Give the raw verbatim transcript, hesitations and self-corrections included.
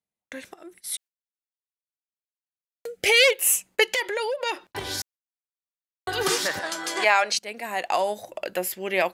Guckt euch mal an, wie süß. Pilz mit der Blume. Ja, und ich denke halt auch, das wurde ja auch